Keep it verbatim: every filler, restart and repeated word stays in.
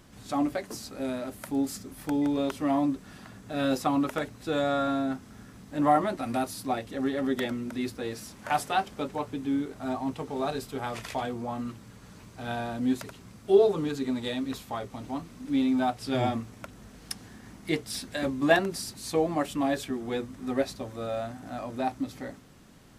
sound effects, uh, a full full uh, surround uh, sound effect uh, environment, and that's like every every game these days has that. But what we do uh, on top of that is to have five point one uh, music. All the music in the game is five point one, meaning that um, it uh, blends so much nicer with the rest of the uh, of the atmosphere.